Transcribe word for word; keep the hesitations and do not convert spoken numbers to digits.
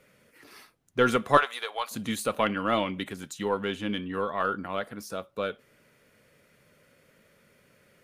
there's a part of you that wants to do stuff on your own because it's your vision and your art and all that kind of stuff. But